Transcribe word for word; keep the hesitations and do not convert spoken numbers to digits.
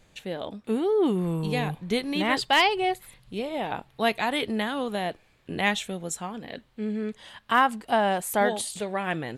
Nashville. Ooh. Yeah. Didn't even. Nash Vegas. Yeah. Like, I didn't know that Nashville was haunted. Mm-hmm. I've uh, searched. Well, the Ryman.